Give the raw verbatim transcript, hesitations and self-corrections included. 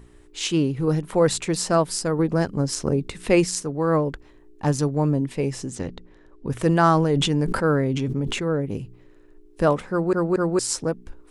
She who had forced herself so relentlessly to face the world as a woman faces it, with the knowledge and the courage of maturity, felt her will slip